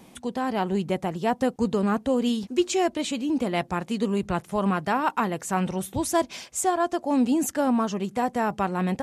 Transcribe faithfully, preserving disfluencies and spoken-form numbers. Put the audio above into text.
Discutarea lui detaliată cu donatorii. Vicepreședintele Partidului Platforma Da, Alexandru Slusar, se arată convins că majoritatea parlamentară